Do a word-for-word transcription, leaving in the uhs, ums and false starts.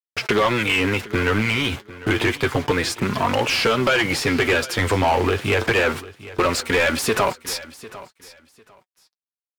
Første gang i nitten null ni uttrykte komponisten Arnold Schönberg sin begeistring for Mahler i et brev, hvor han skrev sitat.